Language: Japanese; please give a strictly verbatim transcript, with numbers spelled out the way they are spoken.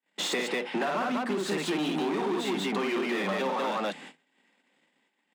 して長引く席にご用心というテーマでお話